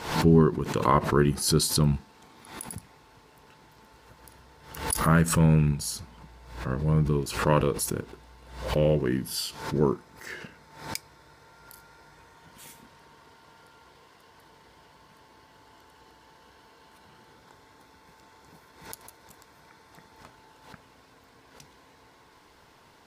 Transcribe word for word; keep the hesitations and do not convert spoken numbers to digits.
for it with the operating system. iPhones are one of those products that always work.